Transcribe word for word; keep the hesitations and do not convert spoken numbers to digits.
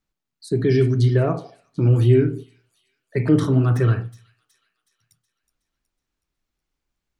Ce que je vous dis là, mon vieux, est contre mon intérêt.